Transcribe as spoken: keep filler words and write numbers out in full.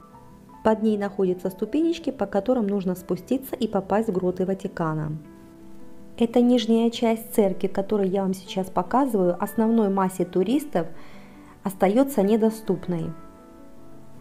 Под ней находятся ступенечки, по которым нужно спуститься и попасть в гроты Ватикана. Это нижняя часть церкви, которую я вам сейчас показываю, основной массе туристов остается недоступной.